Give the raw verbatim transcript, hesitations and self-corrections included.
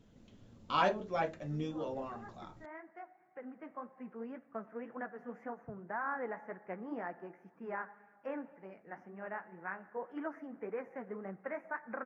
I would like a new alarm clock. Permiten constituir, construir una presunción fundada de la cercanía que existía entre la señora Vivanco y los intereses de una empresa